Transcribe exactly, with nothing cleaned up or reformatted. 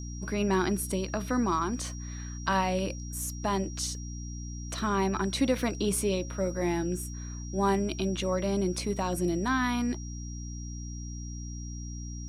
Green Mountain State of Vermont. I spent time on two different E C A programs, one in Jordan in two thousand nine